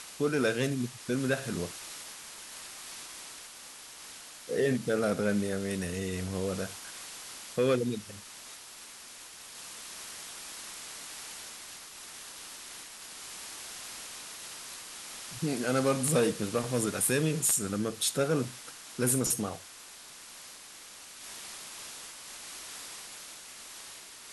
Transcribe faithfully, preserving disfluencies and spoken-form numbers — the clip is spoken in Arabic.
كل الاغاني اللي في الفيلم ده حلوه. انت اللي هتغني يا مينا، ايه ما هو ده، هو ده اللي انا برضه زيك مش بحفظ الاسامي، بس لما بتشتغل لازم اسمعه.